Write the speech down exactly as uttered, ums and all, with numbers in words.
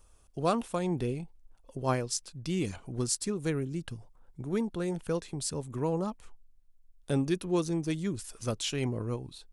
One fine day, whilst Dia was still very little, Gwynplaine felt himself grown up, and it was in the youth that shame arose.